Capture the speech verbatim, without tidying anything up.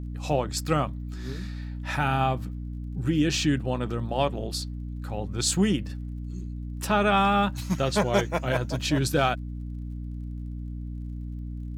Hagström, mm-hmm. have reissued one of their models called the Swede. Ta-da! That's why I had to choose that.